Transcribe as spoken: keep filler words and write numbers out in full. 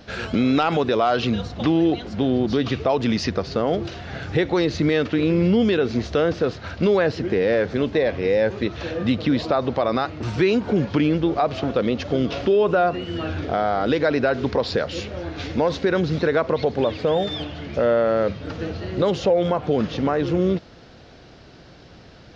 na modelagem do, do, do edital de licitação, reconhecimento em inúmeras instâncias, no S T F, no T R F, de que o Estado do Paraná vem cumprindo absolutamente com toda a legalidade do processo. Nós esperamos entregar para a população uh, não só uma ponte, mas um